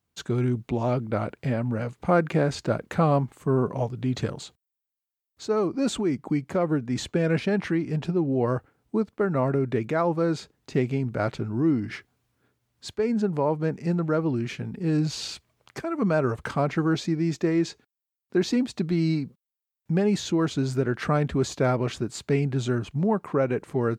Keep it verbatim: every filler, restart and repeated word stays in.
Let's go to blog dot amrev podcast dot com for all the details. So this week we covered the Spanish entry into the war with Bernardo de Galvez taking Baton Rouge. Spain's involvement in the revolution is kind of a matter of controversy these days. There seems to be many sources that are trying to establish that Spain deserves more credit for